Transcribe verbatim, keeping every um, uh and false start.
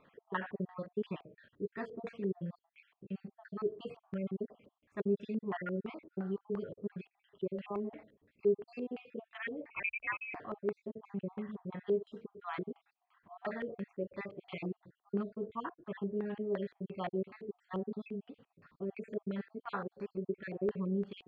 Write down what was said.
लाखों है। इसका स्पष्ट इस समीकरण के बारे में अभी पूरी किया है क्योंकि और वाली और इंस्पेक्टर नौकथा अधिकारी वरिष्ठ अधिकारी और इस संबंध में आवश्यक अधिकारी होनी चाहिए।